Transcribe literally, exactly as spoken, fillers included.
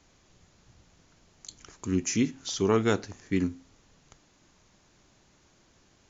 включи суррогаты фильм